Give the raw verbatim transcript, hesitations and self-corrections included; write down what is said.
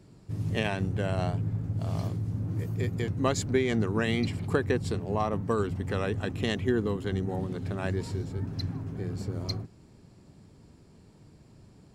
And uh, uh, it, it must be in the range of crickets and a lot of birds, because I, I can't hear those anymore when the tinnitus is, is uh,